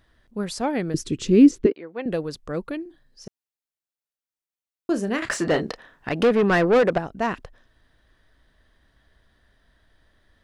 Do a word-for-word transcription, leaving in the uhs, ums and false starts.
"We're sorry, Mister Chase, that your window was broken." "It was an accident. I give you my word about that."